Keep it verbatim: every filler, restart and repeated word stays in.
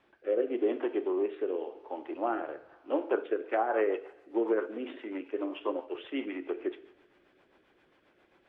era evidente che dovessero continuare, non per cercare governissimi che non sono possibili, perché